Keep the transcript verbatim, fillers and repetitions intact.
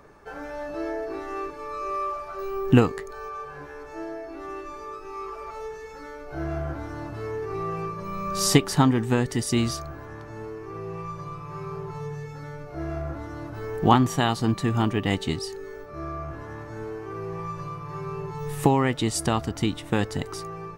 Look. six hundred vertices, one thousand two hundred edges. Four edges start at each vertex.